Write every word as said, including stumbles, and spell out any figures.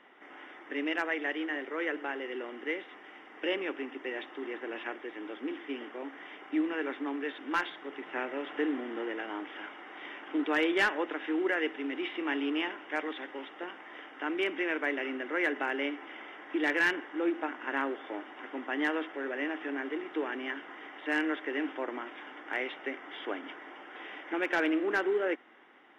Primera bailarina del Royal Ballet de Londres, Premio Príncipe de Asturias de las Artes en dos mil cinco y uno de los nombres más cotizados del mundo de la danza. Junto a ella, otra figura de primerísima línea, Carlos Acosta, también primer bailarín del Royal Ballet, y la gran Loipa Araujo, acompañados por el Ballet Nacional de Lituania, serán los que den forma a este sueño. No me cabe ninguna duda de que